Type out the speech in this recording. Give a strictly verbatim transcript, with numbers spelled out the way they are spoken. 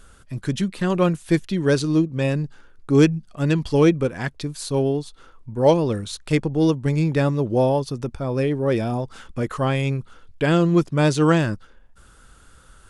And could you count on fifty resolute men, good, unemployed but active souls, brawlers capable of bringing down the walls of the Palais Royal by crying, "Down with Mazarin"?